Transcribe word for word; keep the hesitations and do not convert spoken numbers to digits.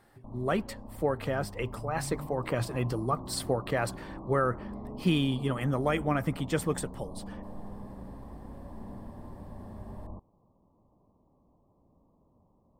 light forecast, a classic forecast, and a deluxe forecast, where he, you know, in the light one, I think he just looks at poles.